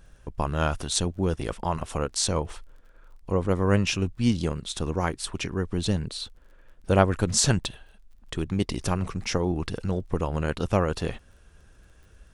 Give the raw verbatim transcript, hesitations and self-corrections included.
upon earth is so worthy of honor for itself, or of reverential obedience to the rights which it represents, that I would consent to admit its uncontrolled and all-predominant authority.